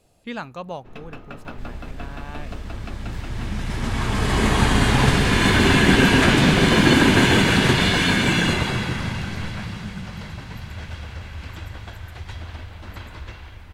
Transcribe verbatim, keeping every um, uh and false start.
ที่หลังก็บอกกูเดี๋ยวกูสอนใหม่ไม่ได้